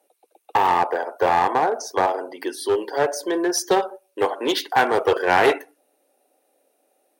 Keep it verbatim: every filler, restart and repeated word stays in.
Aber damals waren die Gesundheitsminister noch nicht einmal bereit,